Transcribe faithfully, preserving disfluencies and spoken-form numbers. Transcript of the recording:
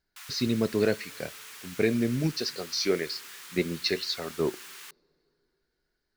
Cinematográfica comprende muchas canciones de Michel Sardou.